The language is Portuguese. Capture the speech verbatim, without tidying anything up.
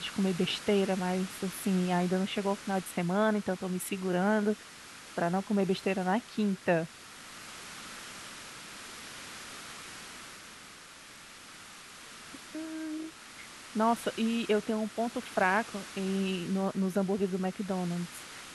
de comer besteira, mas assim, ainda não chegou o final de semana, então eu tô me segurando pra não comer besteira na quinta. Hum, Nossa, e eu tenho um ponto fraco em- no- nos hambúrgueres do McDonald's.